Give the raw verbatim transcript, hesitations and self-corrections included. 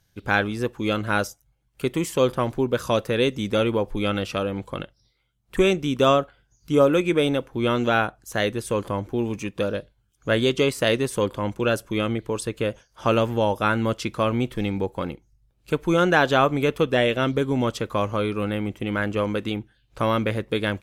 پرویز پویان هست که توی سلطانپور به خاطره دیداری با پویان اشاره میکنه. توی این دیدار دیالوگی بین پویان و سعید سلطانپور وجود داره و یه جای سعید سلطانپور از پویان میپرسه که حالا واقعا ما چی کار میتونیم بکنیم، که پویان در جواب میگه تو دقیقاً بگو ما چه کارهایی رو نمیتونیم انجام بدیم تا من بهت بگم